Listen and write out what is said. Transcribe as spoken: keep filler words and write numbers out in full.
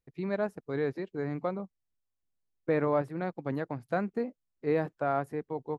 efímeras, se podría decir, de vez en cuando, pero así una compañía constante es hasta hace poco